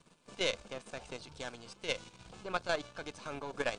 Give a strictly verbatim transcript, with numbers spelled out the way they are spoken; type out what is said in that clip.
で、安崎選手極みにして、で、またいっかげつはん後ぐらい